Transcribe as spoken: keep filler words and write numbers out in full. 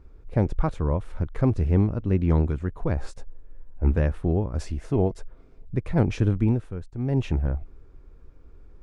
Count Pateroff had come to him at Lady Ongar's request, and therefore, as he thought, the Count should have been the first to mention her.